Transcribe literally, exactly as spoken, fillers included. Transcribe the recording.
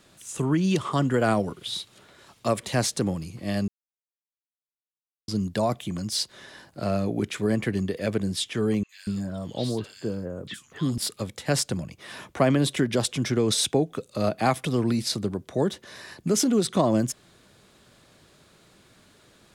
three hundred hours of testimony and documents uh, which were entered into evidence during uh, almost uh, two months of testimony. Prime Minister Justin Trudeau spoke uh, after the release of the report. Listen to his comments.